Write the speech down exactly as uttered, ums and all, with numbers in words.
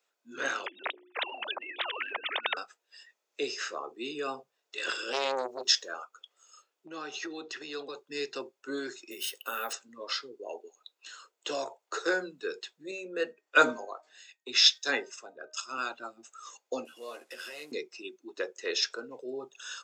Ich fahr wieder, der Regen wird stärker. Na jo, zweihundert Meter bög ich auf nach Chihuahua. Da kommt es wie mit Ömmer. Ich steig von der Trade auf und hol Rängekieb und der Tischken rot